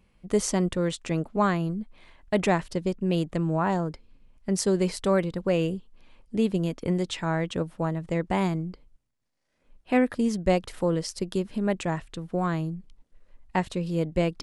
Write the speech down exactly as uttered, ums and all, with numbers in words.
The centaurs drink wine, a draught of it made them wild, and so they stored it away, leaving it in the charge of one of their band. Heracles begged Pholus to give him a draught of wine. After he had begged